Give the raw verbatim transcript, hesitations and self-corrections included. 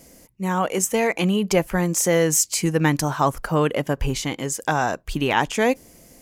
Now, is there any differences to the mental health code if a patient is uh, pediatric?